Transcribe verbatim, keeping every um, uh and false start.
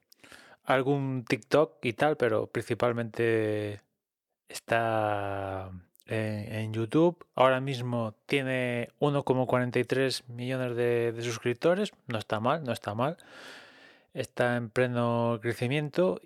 algún TikTok y tal, pero principalmente está en, en YouTube. Ahora mismo tiene uno coma cuarenta y tres millones de, de suscriptores. No está mal, no está mal. Está en pleno crecimiento